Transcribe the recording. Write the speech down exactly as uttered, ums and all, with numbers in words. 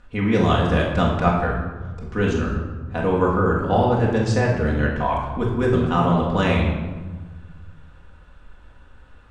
He realized that Dunk Tucker, the prisoner, had overheard all that had been said during their talk with Witham out on the plain.